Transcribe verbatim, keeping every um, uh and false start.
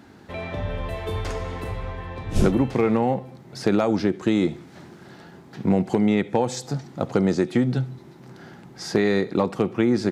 Le groupe Renault, c'est là où j'ai pris mon premier poste après mes études. C'est l'entreprise